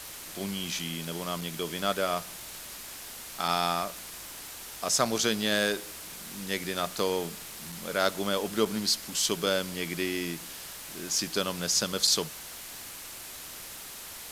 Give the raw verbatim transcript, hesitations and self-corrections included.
poníží, nebo nám někdo vynadá. A, a samozřejmě někdy na to reagujeme obdobným způsobem, někdy si to jenom neseme v sobě.